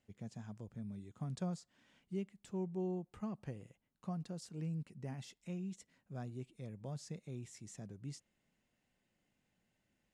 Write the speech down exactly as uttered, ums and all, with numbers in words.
شرکت هواپیمایی کانتاس یک توربو پراپ کانتاس لینک هشت و یک ایرباس ای سیصد و بیست